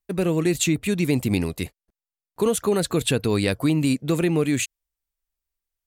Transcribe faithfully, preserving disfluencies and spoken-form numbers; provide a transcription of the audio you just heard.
Dovrebbero volerci più di venti minuti. Conosco una scorciatoia, quindi dovremmo riuscire.